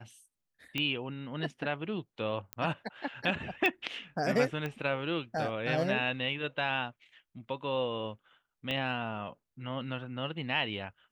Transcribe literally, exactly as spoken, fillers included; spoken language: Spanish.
Sí, un, un extrabructo. Ah, A me ver, pasó un a, extrabructo. Es a ver. una anécdota un poco mea, no, no, no ordinaria.